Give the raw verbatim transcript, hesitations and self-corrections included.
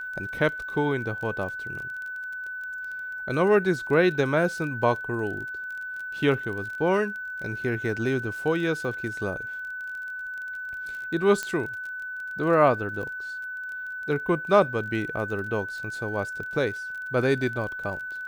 and kept cool in the hot afternoon. And over this great demesne Buck ruled. Here he was born, and here he had lived the four years of his life. It was true. There were other dogs. There could not but be other dogs on so vast a place, but they did not count.